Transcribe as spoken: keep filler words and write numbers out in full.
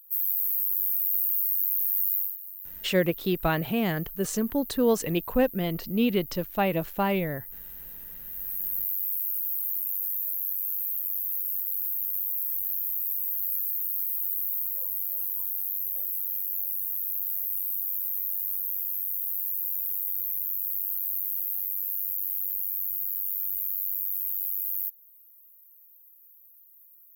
Sure to keep on hand the simple tools and equipment needed to fight a fire.